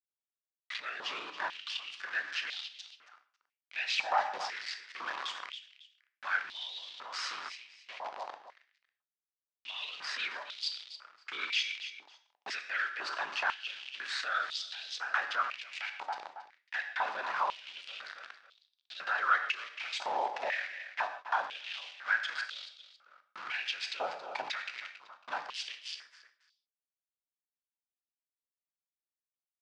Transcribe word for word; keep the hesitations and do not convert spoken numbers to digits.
Best practices, management, policies, policy rights, P H D is a therapist and judge who serves as an adjunct at Calvin Health, the director of pastoral care at Calvin Health, Manchester, Manchester, Kentucky, United States.